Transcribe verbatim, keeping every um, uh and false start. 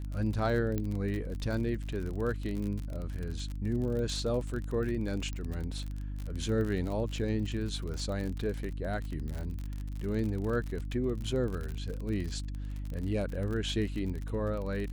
untiringly attentive to the working of his numerous self-recording instruments, observing all changes with scientific acumen, doing the work of two observers at least, and yet ever seeking to correlate